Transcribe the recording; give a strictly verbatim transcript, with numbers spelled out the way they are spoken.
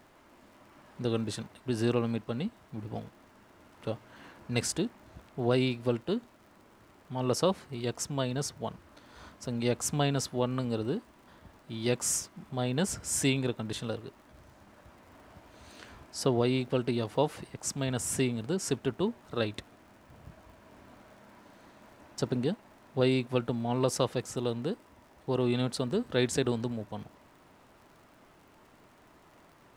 இந்த கண்டிஷன் இப்படி ஜீரோவில் மீட் பண்ணி இப்படி போகும். Okay, next Y equal to modulus of X minus one. So இங்கே எக்ஸ் மைனஸ் ஒன்னுங்கிறது எக்ஸ் மைனஸ் சிங்கிற கண்டிஷனில் இருக்குது. So Y equal to F of X minus சிங்கிறது shift to right. So இப்போ இங்கே Y equal to modulus of எக்ஸில் வந்து ஒரு units வந்து right side வந்து மூவ் பண்ணும்.